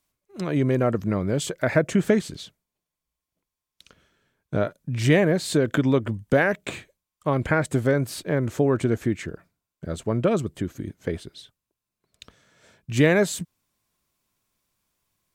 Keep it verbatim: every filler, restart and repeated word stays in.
you may not have known this, uh, had two faces. Uh, Janice uh, could look back on past events and forward to the future, as one does with two f- faces. Janice